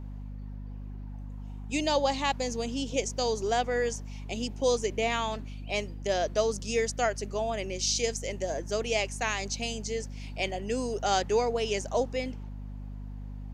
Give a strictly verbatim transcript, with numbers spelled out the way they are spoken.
You know what happens when he hits those levers and he pulls it down and the those gears start to go on and it shifts and the zodiac sign changes and a new uh, doorway is opened?